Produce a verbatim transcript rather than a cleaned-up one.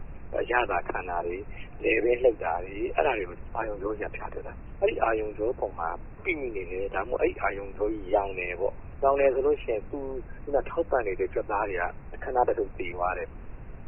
ရတာခန္ဓာတွေလေပင်လှုပ်တာတွေအဲ့ဒါတွေကိုအာယုံကြောညာပြတယ်လားအဲ့ဒီအာယုံကြောပုံမှာပြမိနေတယ်ဒါမှမဟုတ်အဲ့ဒီအာယုံကြောကြီးရောင်နေပေါ့ရောင်နေဆိုလို့ရှိရင်သူကထောက်ပံ့နေတဲ့ကြွသားတွေကခန္ဓာတစ်ခုတည်သွားတယ်